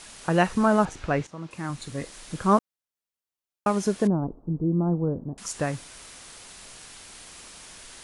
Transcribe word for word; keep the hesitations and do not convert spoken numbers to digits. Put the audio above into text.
I left my last place on account of it. I can't hours of the night and do my work next day.